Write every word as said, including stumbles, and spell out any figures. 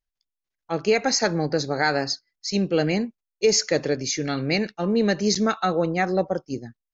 El que ha passat moltes vegades, simplement, és que tradicionalment el mimetisme ha guanyat la partida.